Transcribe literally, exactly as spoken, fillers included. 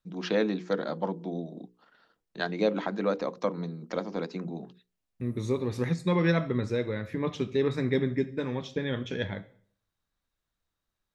وشال الفرقة برضو، يعني جاب لحد دلوقتي اكتر من تلاتة وتلاتين جول. بالظبط، بس بحس ان هو بقى بيلعب بمزاجه، يعني في ماتش تلاقيه مثلا جامد جدا وماتش تاني ما بيعملش اي حاجه.